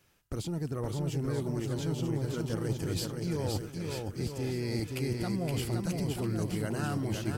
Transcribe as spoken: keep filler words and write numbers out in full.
Personas que trabajamos en un medio de comunicación somos extraterrestres. Digo, este, que estamos fantásticos con lo que ganamos y